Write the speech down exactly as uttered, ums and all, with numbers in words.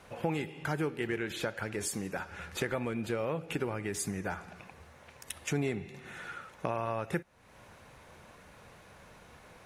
홍익 가족 예배를 시작하겠습니다. 제가 먼저 기도하겠습니다. 주님, 어,